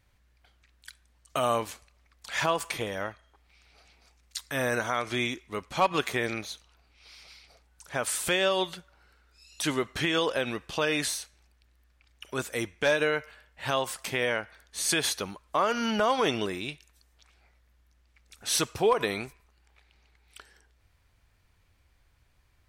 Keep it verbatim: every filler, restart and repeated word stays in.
of health care and how the Republicans have failed to repeal and replace with a better health care system, unknowingly supporting